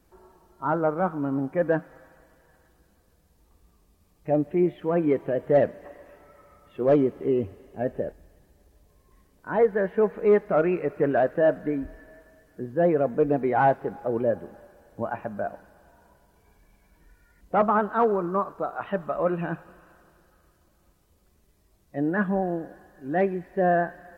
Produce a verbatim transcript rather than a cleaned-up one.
على الرغم من كده كان في شوية عتاب. شوية ايه؟ عتاب. عايز اشوف ايه طريقة العتاب دي، ازاي ربنا بيعاتب اولاده واحبائه. طبعا اول نقطة احب اقولها انه ليس